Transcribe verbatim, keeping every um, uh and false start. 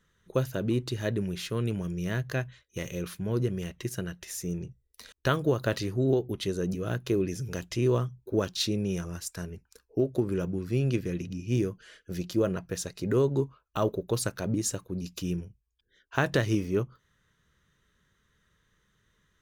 kuwa thabiti hadi mwishoni mwa miaka ya elfu moja mia tisa na tisini. Tangu wakati huo uchezaji wake ulizingatiwa kuwa chini ya wastani, huku vilabu vingi vya ligi hiyo vikiwa na pesa kidogo au kukosa kabisa kujikimu. Hata hivyo,